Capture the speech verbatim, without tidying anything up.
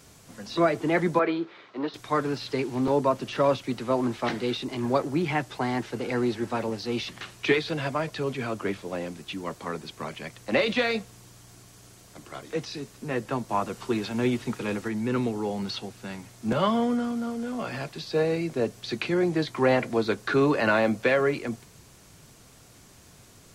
Right, then everybody in this part of the state will know about the Charles Street Development Foundation and what we have planned for the area's revitalization. Jason, have I told you how grateful I am that you are part of this project? And A J, I'm proud of you. It's, it, Ned, don't bother, please. I know you think that I had a very minimal role in this whole thing. No, no, no, no. I have to say that securing this grant was a coup, and I am very impressed.